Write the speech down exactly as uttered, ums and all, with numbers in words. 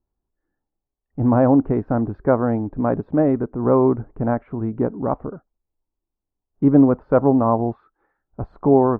In my own case, I'm discovering to my dismay that the road can actually get rougher. Even with several novels, a score